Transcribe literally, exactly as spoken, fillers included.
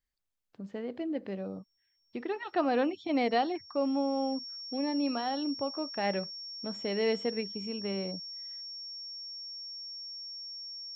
Entonces depende, pero yo creo que el camarón en general es como un animal un poco caro. No sé, debe ser difícil de...